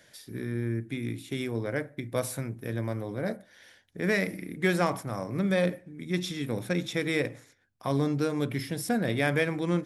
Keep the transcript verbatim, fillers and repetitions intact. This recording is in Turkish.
e, bir şeyi olarak, bir basın elemanı olarak e, ve gözaltına alındım ve geçici de olsa içeriye alındığımı düşünsene. Yani benim bunun